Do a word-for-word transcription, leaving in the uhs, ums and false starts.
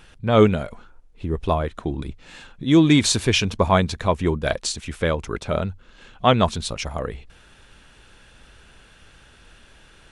"No, no," he replied coolly. "You'll leave sufficient behind to cover your debts if you fail to return. I'm not in such a hurry."